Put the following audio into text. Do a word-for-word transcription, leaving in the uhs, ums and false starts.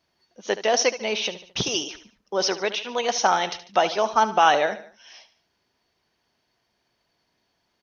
The designation P was originally assigned by Johann Bayer